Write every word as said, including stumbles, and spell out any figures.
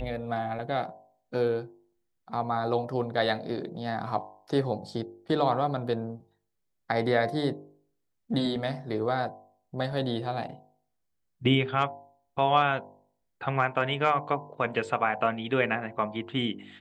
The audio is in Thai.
เงินมาแล้วก็เออเอามาลงทุนกับอย่างอื่นเนี่ยครับที่ผมคิดพี่รอนว่ามันเป็นไอเดียที่ดีไหมหรือว่าไม่ค่อยดีเท่าไหร่ดีครับเพราะว่าทำงานตอนนี้ก็ก็ควรจะสบายตอนนี้ด้วยนะในความคิดพี่